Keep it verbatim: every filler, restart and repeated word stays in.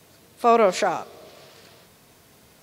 Photoshop.